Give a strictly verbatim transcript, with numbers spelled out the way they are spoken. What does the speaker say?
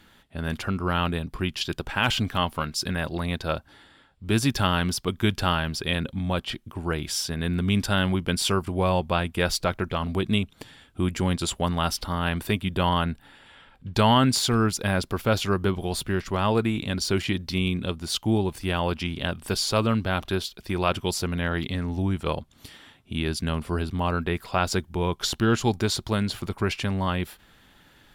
and then turned around and preached at the Passion Conference in Atlanta. Busy times, but good times, and much grace. And in the meantime, we've been served well by guest Doctor Don Whitney, who joins us one last time. Thank you, Don. Don serves as Professor of Biblical Spirituality and Associate Dean of the School of Theology at the Southern Baptist Theological Seminary in Louisville. He is known for his modern-day classic book, Spiritual Disciplines for the Christian Life.